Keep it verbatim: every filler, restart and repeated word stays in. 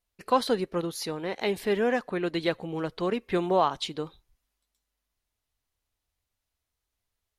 Il costo di produzione è inferiore a quello degli accumulatori piombo acido.